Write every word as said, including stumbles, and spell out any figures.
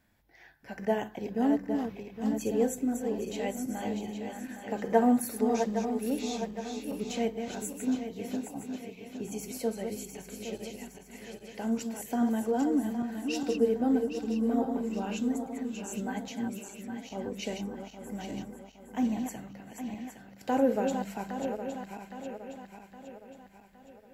Когда ребенку интересно получать знания, когда он сложные вещи обучает простым языком. И здесь все зависит от учителя. Потому что самое главное, чтобы ребенок понимал важность, значимость получаемых знаний, а не оценка. Второй важный фактор